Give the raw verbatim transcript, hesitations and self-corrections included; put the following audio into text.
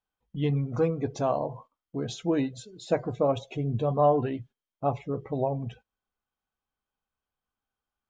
Ynglingatal, where Swedes sacrificed King Domalde after a prolonged